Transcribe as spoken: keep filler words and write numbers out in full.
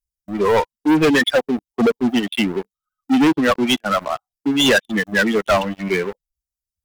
ပြီးတော့၉၆ခုခုလက်ခုချင်းရှိကိုဒီလေးခင်ဗျာဦးစီးဌာနမှာဦးစီးရရှိနေပြန်ပြီးတော့တာဝန်ယူတယ်ပေါ့